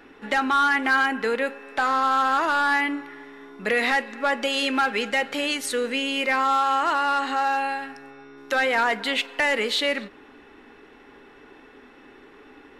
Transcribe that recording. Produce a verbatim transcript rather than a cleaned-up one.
दमानादुरुक्तान् बृहद्वदेम विदथे सुवीराः त्वया जुष्ट ऋषिर्